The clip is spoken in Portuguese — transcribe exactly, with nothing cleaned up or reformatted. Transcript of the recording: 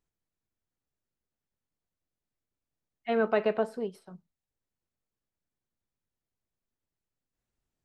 É, meu pai quer ir pra Suíça.